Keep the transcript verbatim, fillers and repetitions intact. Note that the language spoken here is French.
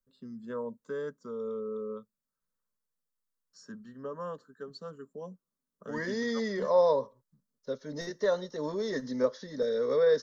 qui me vient en tête, euh, c'est Big Mama, un truc comme ça, je crois. Avec Eddie Oui, Murphy. oh, ça fait une éternité. Oui, oui, Eddie Murphy, là, ouais, ouais,